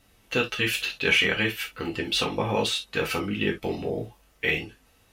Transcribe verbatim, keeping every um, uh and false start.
Später trifft der Sheriff an dem Sommerhaus der Familie Beaumont ein.